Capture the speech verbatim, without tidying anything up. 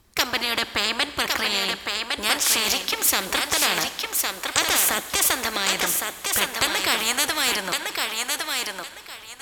കമ്പനിയുടെ പേയ്മെന്റ് പ്രക്രിയയിൽ ഞാൻ ശരിക്കും സംതൃപ്തനാണ്. അത് സത്യസന്ധമായതും പെട്ടെന്ന് കഴിയുന്നതുമായിരുന്നു കഴിയുന്നതുമായിരുന്നു